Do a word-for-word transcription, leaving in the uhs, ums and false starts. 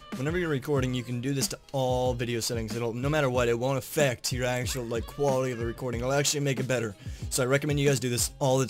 Whenever you're recording, you can do this to all video settings. It'll, no matter what, it won't affect your actual like quality of the recording. It'll actually make it better. So I recommend you guys do this all the